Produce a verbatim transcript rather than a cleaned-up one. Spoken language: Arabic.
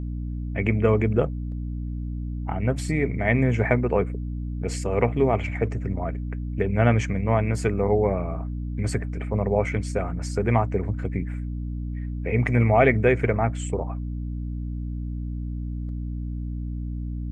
اجيب ده واجيب ده. عن نفسي مع اني مش بحب الايفون، بس هروح له علشان حته المعالج، لان انا مش من نوع الناس اللي هو ماسك التليفون اربعة وعشرين ساعه. انا استخدم على التليفون خفيف، فيمكن المعالج ده يفرق معاك في السرعه.